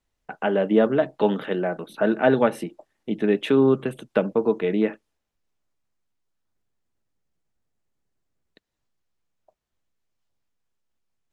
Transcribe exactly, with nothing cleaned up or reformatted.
a la diabla congelados, al- algo así. Y tú de chuta, esto tampoco quería.